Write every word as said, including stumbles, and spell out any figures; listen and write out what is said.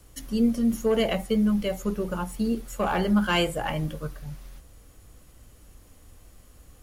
dienten vor der Erfindung der Fotografie vor allem Reiseeindrücke.